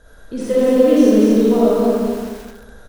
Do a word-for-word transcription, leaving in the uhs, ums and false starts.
Is there any reason it would work?